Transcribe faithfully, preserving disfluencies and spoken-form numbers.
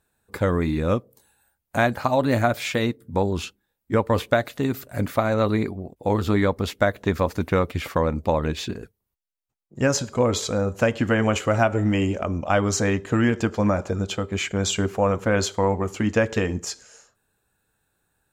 career and how they have shaped both your perspective and finally also your perspective of the Turkish foreign policy. Yes, of course. Uh, thank you very much for having me. Um, I was a career diplomat in the Turkish Ministry of Foreign Affairs for over three decades.